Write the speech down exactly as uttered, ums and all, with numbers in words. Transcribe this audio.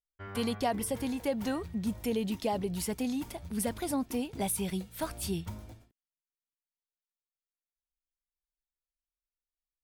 Télécable Satellite Hebdo, guide télé du câble et du satellite, vous a présenté la série Fortier.